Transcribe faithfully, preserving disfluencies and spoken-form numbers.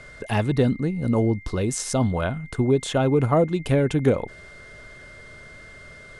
Evidently an old place somewhere to which I would hardly care to go.